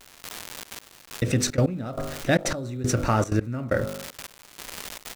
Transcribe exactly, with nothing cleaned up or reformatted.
If it's going up, that tells you it's a positive number.